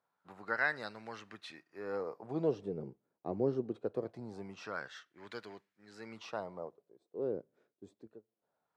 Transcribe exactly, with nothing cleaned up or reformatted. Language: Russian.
выгорание, оно может быть э, вынужденным, а может быть, которое ты не замечаешь. И вот это вот незамечаемая вот эта история, то есть ты как